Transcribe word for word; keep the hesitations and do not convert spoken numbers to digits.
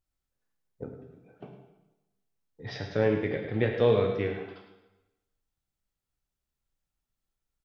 Exactamente, ca- cambia todo, tío.